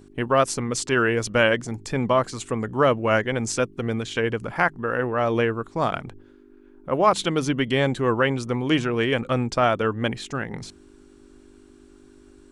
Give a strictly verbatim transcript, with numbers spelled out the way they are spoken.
He brought some mysterious bags and tin boxes from the grub wagon and set them in the shade of the hackberry where I lay reclined. I watched him as he began to arrange them leisurely and untie their many strings.